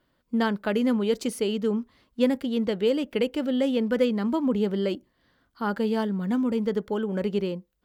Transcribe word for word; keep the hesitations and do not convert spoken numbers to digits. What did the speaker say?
நான் கடின முயற்சி செய்தும் எனக்கு இந்த வேலை கிடைக்கவில்லை என்பதை நம்ப முடியவில்லை, ஆகையால் மனமுடைந்தது போல் உணர்கிறேன்.